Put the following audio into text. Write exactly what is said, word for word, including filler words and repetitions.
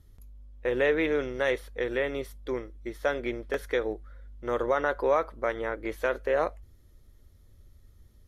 Elebidun nahiz eleaniztun izan gintezkegu norbanakoak, baina gizartea...